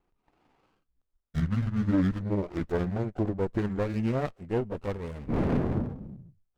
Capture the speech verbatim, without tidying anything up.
Ibilbide irmo eta emankor baten lagina gau bakarrean.